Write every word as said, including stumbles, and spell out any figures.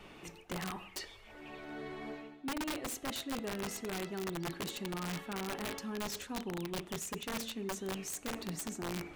with doubt. Many, especially those who are young in the Christian life, are at times troubled with the suggestions of skepticism